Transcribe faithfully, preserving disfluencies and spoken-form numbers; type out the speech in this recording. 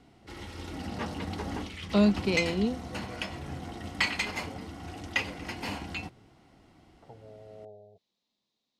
Okey. como